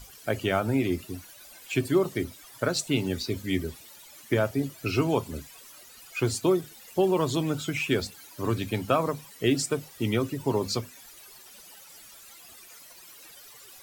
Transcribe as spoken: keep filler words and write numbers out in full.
океаны и реки. Четвертый – растения всех видов. Пятый – животных. Шестой – полуразумных существ, вроде кентавров, эйстов и мелких уродцев.